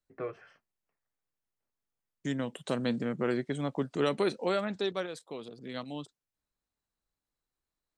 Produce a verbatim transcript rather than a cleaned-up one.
Entonces, Sí, no, totalmente. Me parece que es una cultura, pues obviamente hay varias cosas, digamos,